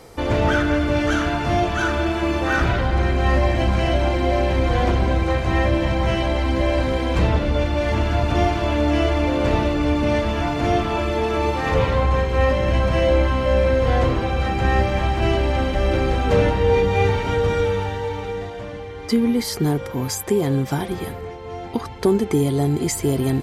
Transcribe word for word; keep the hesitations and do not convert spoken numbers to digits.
Du lyssnar på Stenvargen, åttonde delen i serien